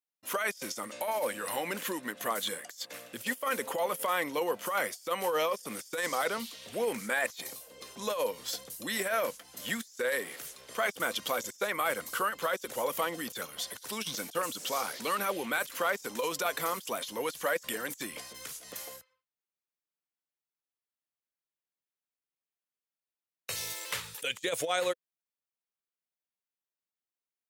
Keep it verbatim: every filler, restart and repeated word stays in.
Prices on all your home improvement projects. If you find a qualifying lower price somewhere else on the same item, we'll match it. Lowe's, we help, you save. Price match applies to same item. Current price at qualifying retailers. Exclusions and terms apply. Learn how we'll match price at Lowe's.com slash lowest price guarantee. The Jeff Weiler